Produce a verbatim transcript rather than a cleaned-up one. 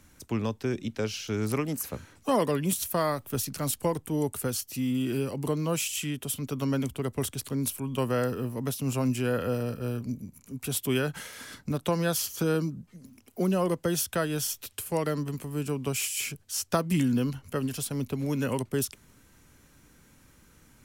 wspólnoty i też z rolnictwem. No, rolnictwa, kwestii transportu, kwestii obronności, to są te domeny, które Polskie Stronnictwo Ludowe w obecnym rządzie e, e, piastuje. Natomiast e, Unia Europejska jest tworem, bym powiedział, dość stabilnym. Pewnie czasami te młyny europejskie